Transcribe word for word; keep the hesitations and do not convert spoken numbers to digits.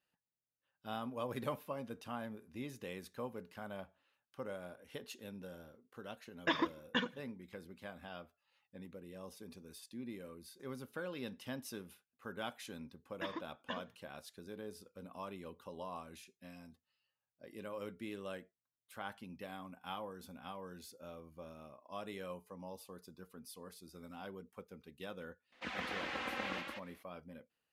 Um, well, we don't find the time these days. COVID kind of put a hitch in the production of the thing because we can't have anybody else into the studios. It was a fairly intensive production to put out that podcast because it is an audio collage, and uh, you know, it would be like tracking down hours and hours of uh, audio from all sorts of different sources, and then I would put them together into like a twenty, twenty-five minute